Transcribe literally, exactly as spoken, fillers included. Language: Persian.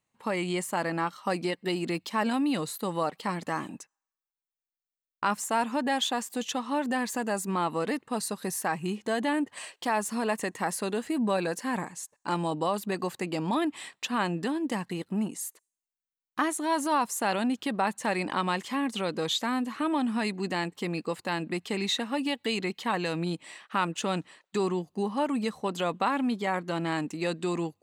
پایه سرنخ‌های غیر کلامی استوار کردند. افسرها در شصت و چهار درصد از موارد پاسخ صحیح دادند که از حالت تصادفی بالاتر است، اما باز به گفتگمان چندان دقیق نیست. از قضا افسرانی که بدترین عملکرد را داشتند همانهایی بودند که می‌گفتند به کلیشه‌های غیر کلامی همچون دروغگوها روی خود را برمیگردانند یا دروغ